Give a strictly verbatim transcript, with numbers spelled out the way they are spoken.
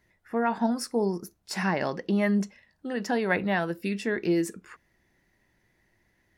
for a homeschool child. And I'm going to tell you right now, the future is